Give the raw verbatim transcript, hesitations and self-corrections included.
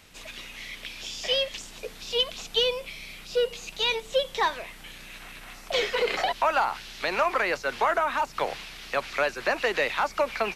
Sheep's, sheepskin, sheepskin seat cover. Hola, mi nombre es Eduardo Haskell, el presidente de Haskell Construction.